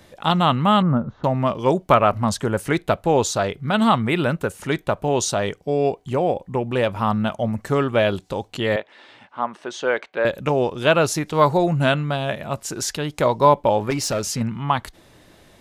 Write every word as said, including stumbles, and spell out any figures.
Annan man som ropade att man skulle flytta på sig, men han ville inte flytta på sig och ja, då blev han omkullvält och eh, han försökte då rädda situationen med att skrika och gapa och visa sin makt.